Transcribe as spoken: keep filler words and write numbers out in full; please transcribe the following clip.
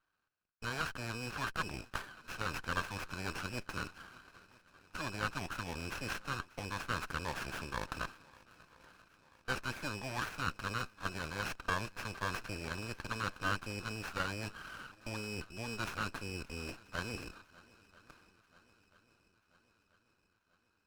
När jag skrev min första bok, Svenskarna som stred för Hitler, trodde jag att det också var min sista om de svenska nazisoldaterna. Efter tjugo års sökande hade jag läst allt som fanns tillgängligt i de öppna arkiven i Sverige och i Bundesarkiv i Berlin.